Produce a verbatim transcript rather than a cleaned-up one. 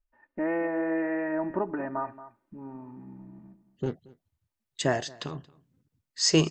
È un problema. Mm, Mm, certo, sì.